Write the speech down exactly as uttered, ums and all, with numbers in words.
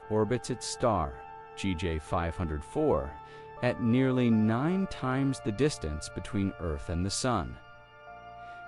orbits its star, G J five hundred four, at nearly nine times the distance between Earth and the Sun.